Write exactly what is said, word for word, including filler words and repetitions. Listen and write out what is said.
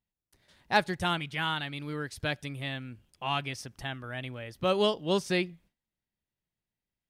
after Tommy John, I mean, we were expecting him August, September anyways. But we'll we'll see.